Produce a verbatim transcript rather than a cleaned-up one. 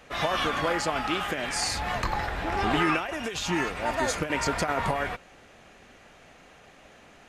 Parker plays on defense. Reunited this year after spending some time apart.